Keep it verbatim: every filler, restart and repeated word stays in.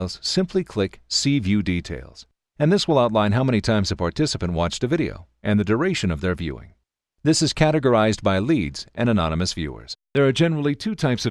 simply click See View Details, and this will outline how many times a participant watched a video and the duration of their viewing. This is categorized by leads and anonymous viewers. There are generally two types of